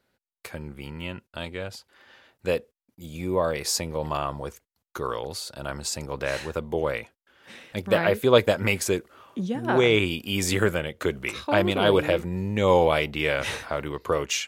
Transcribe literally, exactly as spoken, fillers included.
convenient, I guess, that you are a single mom with girls and I'm a single dad with a boy. Like right. that, I feel like that makes it yeah. way easier than it could be. Totally. I mean, I would have no idea how to approach